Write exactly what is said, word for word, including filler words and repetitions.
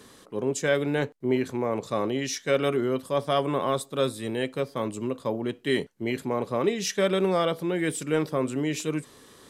Onun çägine mehmanxana işgärleri öýet hasabyna AstraZeneca sancymyny kabul etdi. Mehmanxana işgärleriniň arasynda geçirilen sancymy işleri